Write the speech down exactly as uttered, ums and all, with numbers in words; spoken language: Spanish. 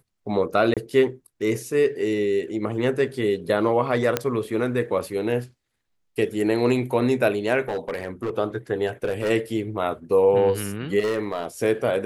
como tal, es que ese, eh, imagínate que ya no vas a hallar soluciones de ecuaciones que tienen una incógnita lineal, como por ejemplo tú antes tenías tres x más dos Ujú. y más z, es